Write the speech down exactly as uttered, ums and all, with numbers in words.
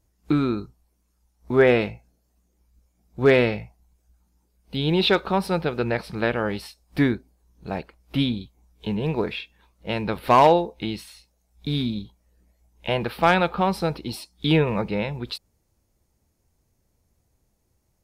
U, we, we. The initial consonant of the next letter is D, like D in English, and the vowel is E. And the final consonant is yun again, which